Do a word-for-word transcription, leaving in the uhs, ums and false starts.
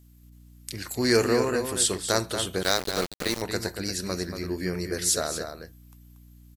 il cui orrore fu soltanto superato dal primo cataclisma del diluvio universale.